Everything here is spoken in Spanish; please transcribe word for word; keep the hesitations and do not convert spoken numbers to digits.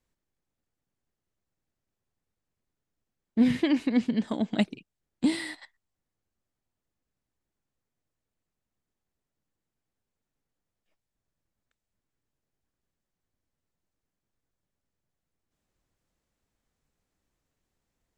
No, marica.